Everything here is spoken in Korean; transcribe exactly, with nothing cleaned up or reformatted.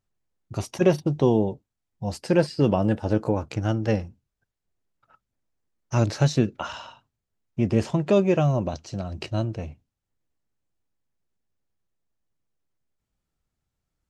그러니까 스트레스도, 어, 스트레스 많이 받을 것 같긴 한데, 아, 근데 사실, 아, 이게 내 성격이랑은 맞지는 않긴 한데,